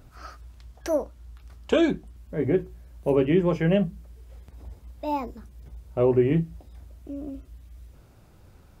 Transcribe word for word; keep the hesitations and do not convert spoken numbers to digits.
Two. Two. Very good. What about you? What's your name? Ben. How old are you? Mm.